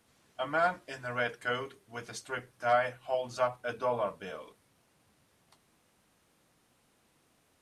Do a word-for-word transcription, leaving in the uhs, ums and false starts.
A man in a red coat with a striped tie holds up a dollar bill.